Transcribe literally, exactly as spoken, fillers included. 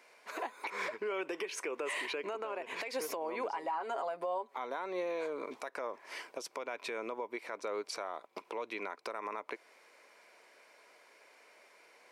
Degežské otázky však. No dobre, takže soju a ľan, lebo... A ľan je taká, dá sa povedať, novo vychádzajúca plodina, ktorá má napríklad